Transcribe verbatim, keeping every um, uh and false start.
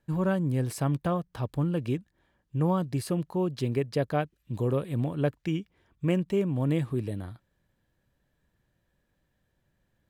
ᱦᱚᱨᱟ ᱧᱮᱞᱥᱟᱢᱴᱟᱣ ᱛᱷᱟᱯᱚᱱ ᱞᱟᱹᱜᱤᱫ ᱱᱚᱣᱟ ᱫᱤᱥᱚᱢ ᱠᱚ ᱡᱮᱜᱮᱫ ᱡᱟᱠᱟᱛ ᱜᱚᱲᱚ ᱮᱢᱚᱜ ᱞᱟᱹᱠᱛᱤ ᱢᱮᱱᱛᱮ ᱢᱚᱱᱮ ᱦᱩᱭ ᱞᱮᱱᱟ ᱾